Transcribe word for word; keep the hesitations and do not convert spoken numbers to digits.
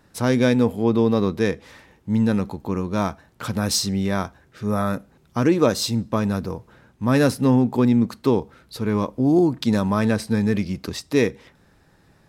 災害の報道などでみんなの心が悲しみや不安、あるいは心配などマイナスの方向に向くと、それは大きなマイナスのエネルギーとして